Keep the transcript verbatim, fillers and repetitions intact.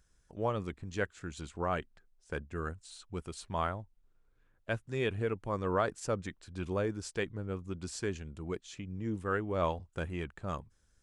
"One of the conjectures is right," said Durrance, with a smile. Ethne had hit upon the right subject to delay the statement of the decision to which she knew very well that he had come.